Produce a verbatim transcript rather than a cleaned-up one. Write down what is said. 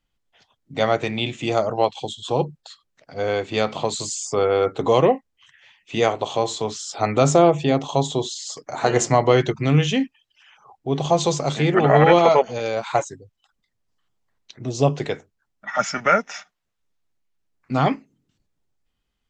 جامعة النيل فيها أربع تخصصات. آه، فيها تخصص آه، تجارة، فيها تخصص هندسة، فيها تخصص حاجة امم. اسمها بايوتكنولوجي، وتخصص أخير عارفها وهو طبعا. آه، حاسبة. بالظبط كده. حاسبات. نعم.